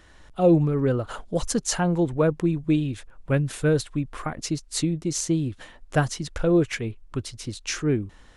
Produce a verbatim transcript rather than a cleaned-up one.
Oh Marilla, what a tangled web we weave, when first we practice to deceive. That is poetry, but it is true.